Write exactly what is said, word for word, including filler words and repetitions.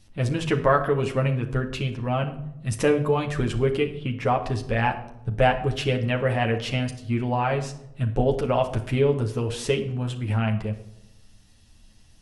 As Mister Barker was running the thirteenth run, instead of going to his wicket, he dropped his bat, the bat which he had never had a chance to utilize, and bolted off the field as though Satan was behind him.